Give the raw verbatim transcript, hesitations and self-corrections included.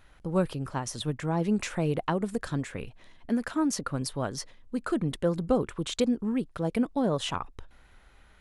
The working classes were driving trade out of the country, and the consequence was we couldn't build a boat which didn't reek like an oil shop.